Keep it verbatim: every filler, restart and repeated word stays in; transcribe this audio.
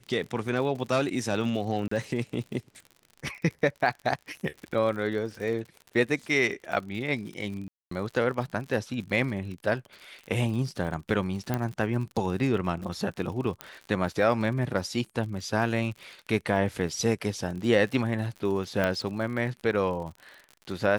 que por fin agua potable y sale un mojón de ahí. No, no, yo sé. Fíjate que a mí en, en- me gusta ver bastante así, memes y tal. Es en Instagram, pero mi Instagram está bien podrido, hermano. O sea, te lo juro. Demasiados memes racistas me salen, que K F C, que sandía. Ya te imaginas tú, o sea, son memes, pero tú sabes